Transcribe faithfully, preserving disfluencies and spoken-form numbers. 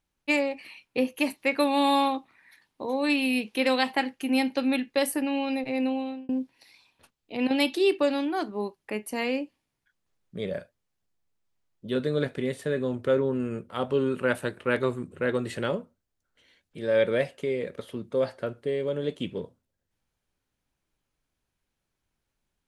que es que esté como, uy, quiero gastar quinientos mil pesos en un, en un, en un equipo, en un notebook, ¿cachai? Mira, yo tengo la experiencia de comprar un Apple reafa- reaco- reacondicionado y la verdad es que resultó bastante bueno el equipo.